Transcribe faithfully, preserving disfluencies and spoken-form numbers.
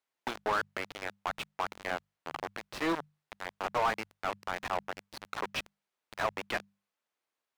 we weren't making as much money as I was hoping to. Although I needed outside help, I needed some coaching to help me get